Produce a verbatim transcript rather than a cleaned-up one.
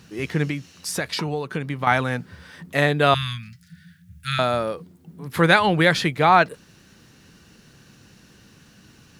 it couldn't be sexual, it couldn't be violent, and um, uh, for that one we actually got